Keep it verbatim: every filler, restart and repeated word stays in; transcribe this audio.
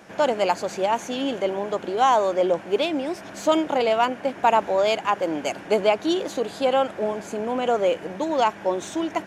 de la sociedad civil, del mundo privado, de los gremios, son relevantes para poder atender. Desde aquí surgieron un sinnúmero de dudas, consultas